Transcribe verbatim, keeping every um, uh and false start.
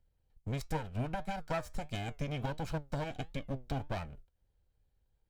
Mister রুডেকের কাছ থেকে তিনি গত সপ্তাহে একটি উত্তর পান।